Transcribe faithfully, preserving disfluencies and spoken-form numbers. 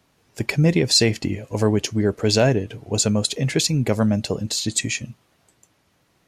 The Committee of Safety, over which Weir presided, was a most interesting governmental institution.